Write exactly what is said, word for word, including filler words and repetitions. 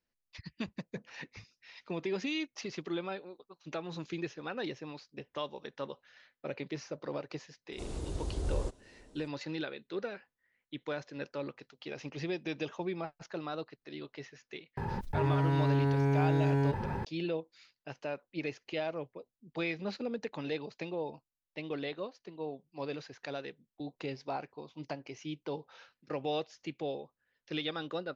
Como te digo, sí, sí, sin problema, uh, juntamos un fin de semana y hacemos de todo, de todo, para que empieces a probar que es este un poquito la emoción y la aventura y puedas tener todo lo que tú quieras, inclusive desde el hobby más calmado que te digo que es este armar un modelito a escala, todo tranquilo, hasta ir a esquiar o pu- pues no solamente con Legos, tengo tengo Legos, tengo modelos a escala de buques, barcos, un tanquecito, robots tipo se le llaman Gundam,